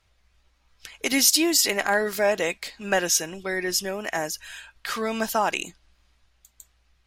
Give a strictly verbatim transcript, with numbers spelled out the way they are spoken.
It is used in Ayurvedic medicine where it is known as "Kurumathati".